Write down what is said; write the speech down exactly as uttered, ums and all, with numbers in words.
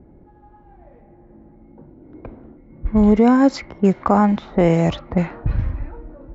бурятские концерты